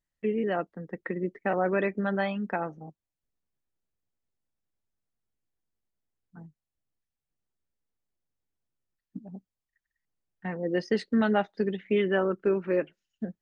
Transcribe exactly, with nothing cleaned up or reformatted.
prioridade, portanto acredito que ela agora é que manda aí em casa. Ai, meu Deus, tens que me mandar fotografias dela para eu ver.